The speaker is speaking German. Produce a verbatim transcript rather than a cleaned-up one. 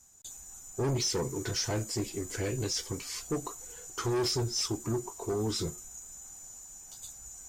Honigsorten unterscheiden sich im Verhältnis von Fructose zu Glucose.